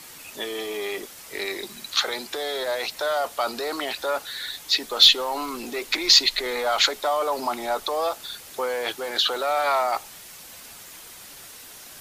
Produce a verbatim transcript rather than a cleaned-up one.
eh, eh, frente a esta pandemia, esta situación de crisis que ha afectado a la humanidad toda, pues Venezuela